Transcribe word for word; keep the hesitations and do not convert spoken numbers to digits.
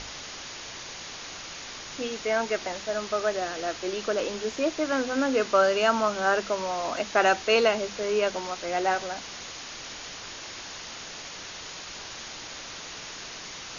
Sí, tengo que pensar un poco la, la película. Inclusive estoy pensando que podríamos dar como escarapelas ese día, como regalarla.